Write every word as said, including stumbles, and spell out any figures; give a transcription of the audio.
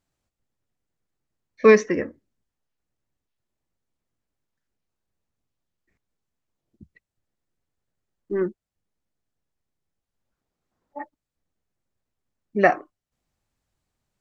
فزت كده. مم. لا.